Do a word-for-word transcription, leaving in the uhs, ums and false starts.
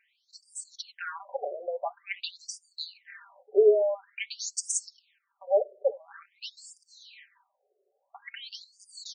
or